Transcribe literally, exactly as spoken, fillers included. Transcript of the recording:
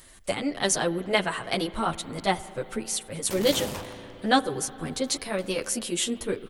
Then, as I would never have any part in the death of a priest for his religion, another was appointed to carry the execution through.